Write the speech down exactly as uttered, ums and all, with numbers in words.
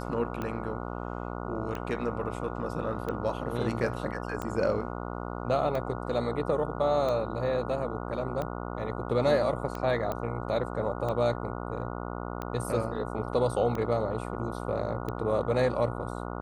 سنوركلينج وركبنا باراشوت مثلا في البحر، فدي كانت حاجات لذيذة قوي. لا انا كنت لما جيت اروح بقى اللي هي دهب والكلام ده، يعني كنت بنقي ارخص حاجه عشان انت عارف كان وقتها بقى كنت لسه اه في في مقتبس عمري بقى معيش فلوس، فكنت بقى بنقي الارخص.